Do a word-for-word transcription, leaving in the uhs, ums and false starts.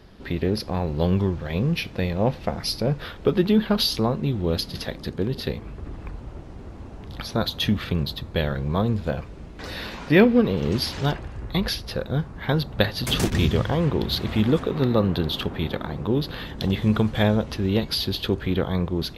Torpedoes are longer range, they are faster, but they do have slightly worse detectability. So that's two things to bear in mind there. The other one is that Exeter has better torpedo angles. If you look at the London's torpedo angles and you can compare that to the Exeter's torpedo angles